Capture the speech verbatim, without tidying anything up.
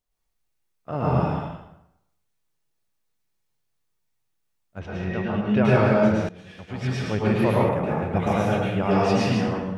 Ah, ah, ça c'est dans l'Inter. En plus, ils ont été forts, hein. Le Barça, il ira aussi, hein.